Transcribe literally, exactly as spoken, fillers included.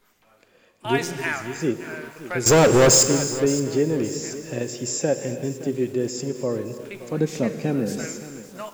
Visit. Hazard was seen playing generalist as he sat and interviewed the Singaporean for the club cameras.